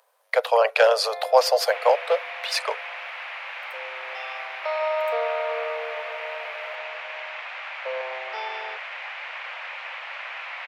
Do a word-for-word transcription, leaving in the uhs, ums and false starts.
quatre-vingt-quinze trois cent cinquante Pisco.